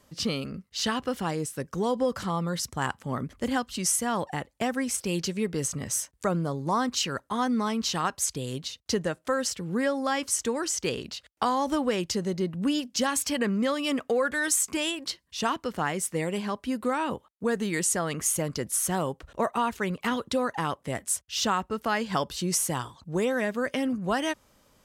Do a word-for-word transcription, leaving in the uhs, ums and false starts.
Ching. Shopify is the global commerce platform that helps you sell at every stage of your business. From the launch your online shop stage to the first real-life store stage, all the way to the did we just hit a million orders stage. Shopify's there to help you grow. Whether you're selling scented soap or offering outdoor outfits, Shopify helps you sell wherever and whatever.